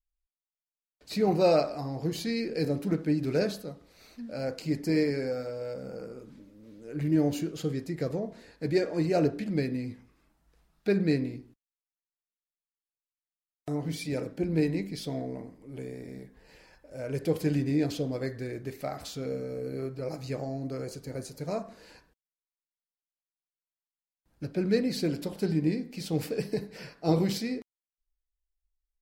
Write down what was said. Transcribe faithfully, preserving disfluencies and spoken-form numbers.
Si on va en Russie et dans tous les pays de l'Est, euh, qui étaient euh, l'Union soviétique avant, eh bien, il y a les pelmeni. Pelmeni. En Russie, il y a les pelmeni qui sont les, euh, les tortellini, en somme, avec des, des farces, euh, de la viande, et cetera, et cetera. Les pelmeni, c'est les tortellini qui sont faits en Russie.